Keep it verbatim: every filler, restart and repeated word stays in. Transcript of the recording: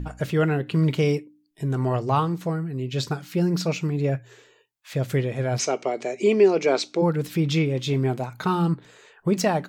If you want to communicate in the more long form and you're just not feeling social media, feel free to hit us up at that email address, boardwithvg at gmail dot com. We tag